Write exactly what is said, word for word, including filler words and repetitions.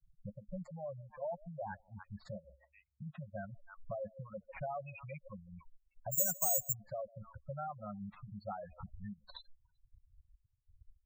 But the Sycamore makes all from that which he said. Each of them, by a sort of childish make-believe, identifies himself as the phenomenon which he desires to produce.